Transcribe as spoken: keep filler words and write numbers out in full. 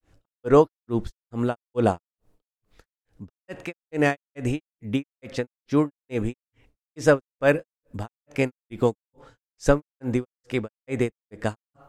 परोक्ष रूप से हमला बोला। भारत के न्यायाधीश डी वाई चंद्रचूड़ ने भी इस अवसर पर भारत के नागरिकों को संविधान दिवस की बधाई देते हुए कहा